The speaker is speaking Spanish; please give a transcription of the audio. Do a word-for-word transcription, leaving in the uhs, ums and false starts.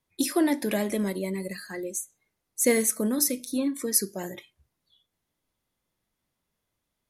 Hijo natural de Mariana Grajales, se desconoce quién fue su padre.